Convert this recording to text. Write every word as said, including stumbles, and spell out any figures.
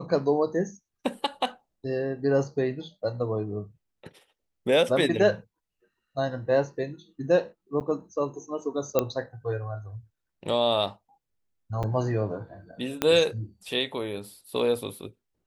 Fakat domates, e, biraz peynir. Ben de bayılıyorum. Beyaz Ben bir peynir mi? de aynen beyaz peynir. Bir de roka salatasına çok az sarımsak da koyarım her zaman. Aa, İnanılmaz iyi oluyor yani. biz de Mis gibi. şey koyuyoruz. Soya sosu.